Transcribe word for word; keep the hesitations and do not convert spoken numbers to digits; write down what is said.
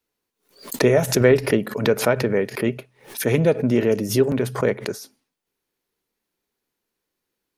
Der Erste Weltkrieg und der Zweite Weltkrieg verhinderten die Realisierung des Projektes.